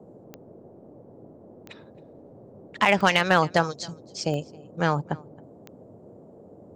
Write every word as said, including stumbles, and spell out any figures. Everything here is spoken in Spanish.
Arjona me gusta mucho. Sí, me gusta.